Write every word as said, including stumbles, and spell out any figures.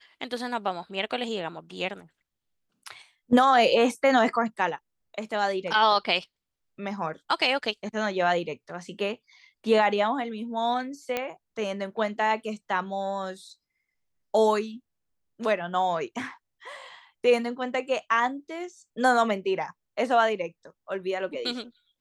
Entonces nos vamos miércoles y llegamos viernes. No, este no es con escala. Este va directo. Ah, ok. Mejor. Ok, ok. Este nos lleva directo. Así que llegaríamos el mismo once, teniendo en cuenta que estamos hoy. Bueno, no hoy. Teniendo en cuenta que antes. No, no, mentira. Eso va directo. Olvida lo que dije. Uh-huh.